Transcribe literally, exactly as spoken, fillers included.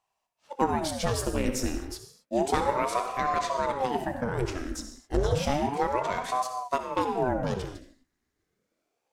Alright, just the way it sounds. You tell us how much you want to pay for car insurance, and they'll show you coverage options that fit your budget.